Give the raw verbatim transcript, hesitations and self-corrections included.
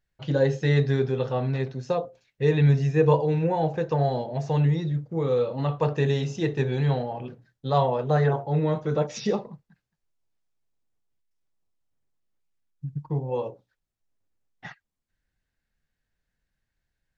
qu'il a essayé de, de le ramener, tout ça. Et il me disait, bah, au moins, en fait, on, on s'ennuie, du coup, euh, on n'a pas de télé ici, et t'es venu, en, là, là, il y a au moins un peu d'action. Du coup, voilà.